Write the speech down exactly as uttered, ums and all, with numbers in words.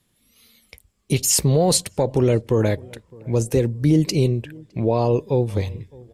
Its most popular product was their built-in wall oven.